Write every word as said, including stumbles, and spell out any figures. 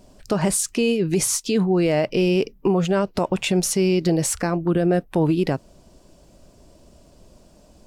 To hezky vystihuje i možná to, o čem si dneska budeme povídat.